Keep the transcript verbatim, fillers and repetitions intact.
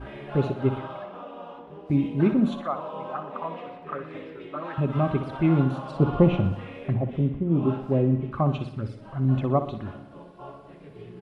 Press it differently. We reconstruct the unconscious process as though it had not experienced suppression and had continued its way into consciousness uninterruptedly.